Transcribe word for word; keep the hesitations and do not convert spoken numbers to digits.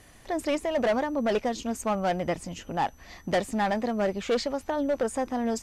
శ్రీశైల బ్రహ్మరాంబ మల్లికార్జున స్వామి వారిని దర్శించుకున్నారు. దర్శనానంతరం వారికి శేషవస్త్రాలను ప్రసాదాలను